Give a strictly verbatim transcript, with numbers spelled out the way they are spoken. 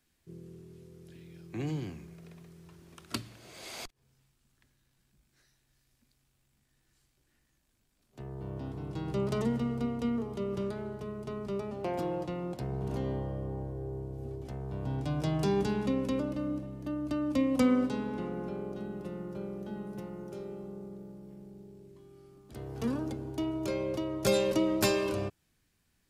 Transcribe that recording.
There you go. Mmm.